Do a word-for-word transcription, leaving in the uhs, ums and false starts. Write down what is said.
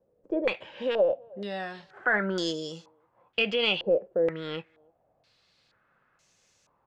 didn't hit yeah. for me. It didn't hit for me.